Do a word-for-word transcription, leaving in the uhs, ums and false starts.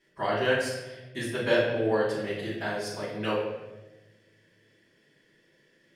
projects, is the bet more to make it as, like, no